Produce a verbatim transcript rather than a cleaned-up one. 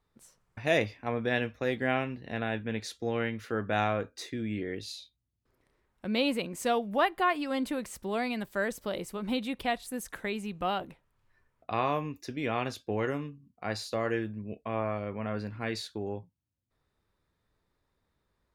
Hey, I'm Abandoned Playground, and I've been exploring for about two years. Amazing. So, what got you into exploring in the first place? What made you catch this crazy bug? Um, to be honest, boredom. I started uh when I was in high school.